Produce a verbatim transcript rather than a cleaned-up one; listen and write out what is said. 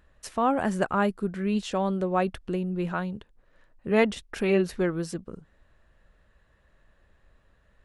as far as the eye could reach on the white plain behind. Red trails were visible.